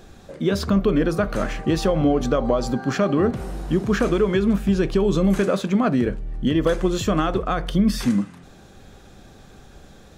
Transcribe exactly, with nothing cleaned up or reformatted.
e as cantoneiras da caixa. Esse é o molde da base do puxador, e o puxador eu mesmo fiz aqui usando um pedaço de madeira, e ele vai posicionado aqui em cima.